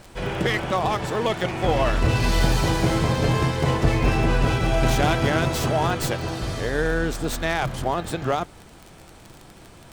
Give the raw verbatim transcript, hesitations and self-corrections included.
Pick the Hawks are looking for. Shotgun Swanson. There's the snap. Swanson dropped.